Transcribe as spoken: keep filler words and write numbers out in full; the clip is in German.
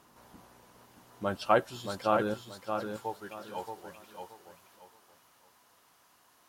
Mein Schreibtisch ist gerade vorbildlich aufgeräumt.